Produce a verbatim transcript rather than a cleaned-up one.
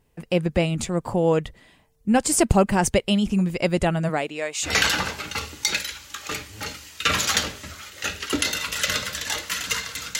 I've ever been to record not just a podcast, but anything we've ever done on the radio show.